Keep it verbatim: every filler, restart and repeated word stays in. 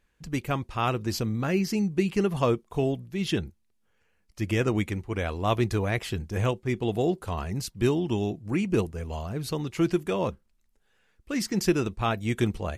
to become part of this amazing beacon of hope called Vision. Together we can put our love into action to help people of all kinds build or rebuild their lives on the truth of God. Please consider the part you can play